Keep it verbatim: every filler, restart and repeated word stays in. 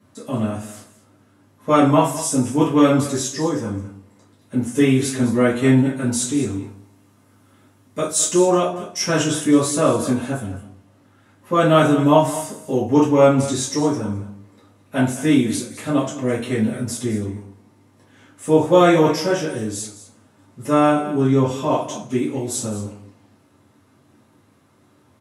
on earth, where moths and woodworms destroy them, and thieves can break in and steal. But store up treasures for yourselves in heaven, where neither moth or woodworms destroy them, and thieves cannot break in and steal. For where your treasure is, there will your heart be also.